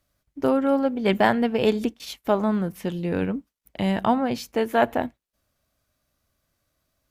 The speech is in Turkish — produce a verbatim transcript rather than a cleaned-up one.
Doğru olabilir. Ben de bir elli kişi falan hatırlıyorum. Ee, ama işte zaten